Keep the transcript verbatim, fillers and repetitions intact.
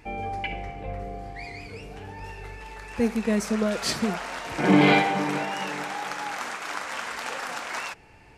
Thank you guys so much.